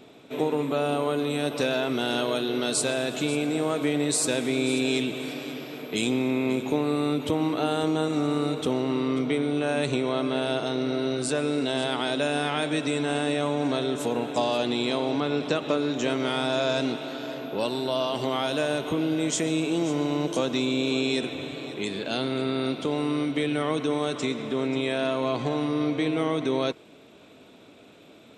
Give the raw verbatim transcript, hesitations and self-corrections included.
القربى واليتامى والمساكين وابن السبيل إن كنتم آمنتم بالله وما أنزلنا على عبدنا يوم الفرقان يوم التقى الجمعان والله على كل شيء قدير إذ أنتم بالعدوة الدنيا وهم بالعدوة